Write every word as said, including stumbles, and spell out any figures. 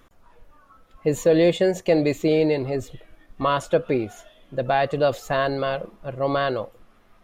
His solutions can be seen in his masterpiece, "The Battle of San Romano".